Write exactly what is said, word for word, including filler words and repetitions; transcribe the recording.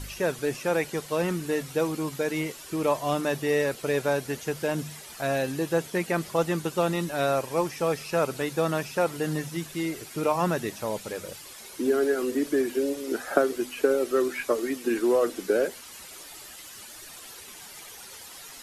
شب شرک قائم لدورو بری تورا آمده پریود چتن لدسته کم خادم بزانین روشا شر میدان شر لنزیکی تورا آمده چوا پریود یعنی ام دی بیجن هر دچه روشاوی دجوار دبه